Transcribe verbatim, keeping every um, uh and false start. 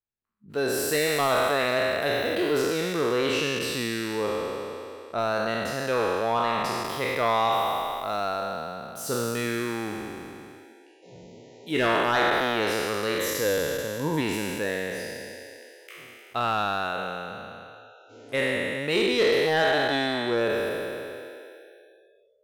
the same uh, thing. I think it was in relation to uh, uh, Nintendo wanting to kick off uh, some new, you know, I P as it relates to movies and things. Uh, and maybe it had to do with